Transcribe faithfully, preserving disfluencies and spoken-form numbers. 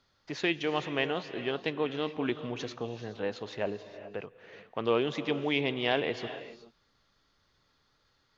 Sí soy yo más o menos. Yo no tengo, yo no publico muchas cosas en redes sociales, pero cuando hay un sitio muy genial, eso